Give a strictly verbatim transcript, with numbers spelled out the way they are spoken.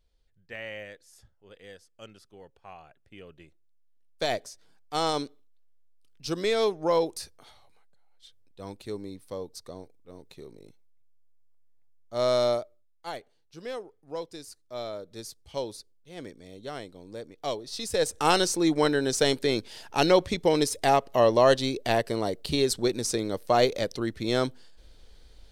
Dads with S underscore pod P O D. Facts. Um, Jamil wrote. Oh my gosh! Don't kill me, folks. Don't don't kill me. Uh, all right. Jamil wrote this uh this post. Damn it, man. Y'all ain't gonna let me. Oh, she says, honestly wondering the same thing. I know people on this app are largely acting like kids witnessing a fight at three p.m.